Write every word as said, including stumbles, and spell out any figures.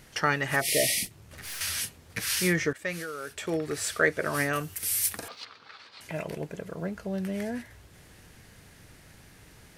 trying to have to use your finger or tool to scrape it around. Got a little bit of a wrinkle in there.